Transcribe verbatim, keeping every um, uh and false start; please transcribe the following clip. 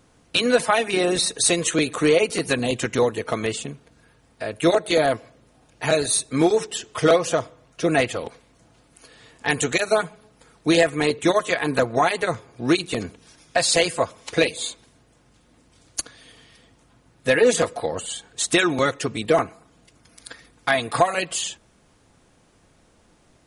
In the five years since we created the NATO-Georgia Commission, uh, Georgia has moved closer to NATO. And together we have made Georgia and the wider region a safer place. There is, of course, still work to be done. I encourage